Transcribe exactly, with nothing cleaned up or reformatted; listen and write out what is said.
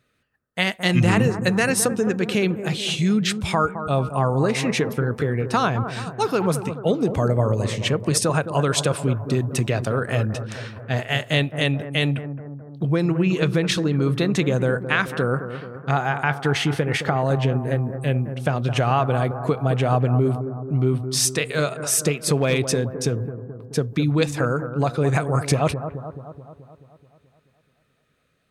And, and that is and that is something that became a huge part of our relationship for a period of time. Luckily, it wasn't the only part of our relationship. We still had other stuff we did together, and and and and. and when we eventually moved in together after uh, after she finished college and, and and found a job, and I quit my job and moved moved sta- uh, states away to to to be with her. Luckily, that worked out.